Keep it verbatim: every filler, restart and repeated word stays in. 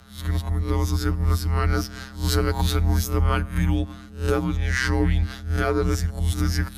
que nos comentabas hace algunas semanas, o sea, la cosa no está mal, pero dado el nearshoring, dada la circunstancia actual,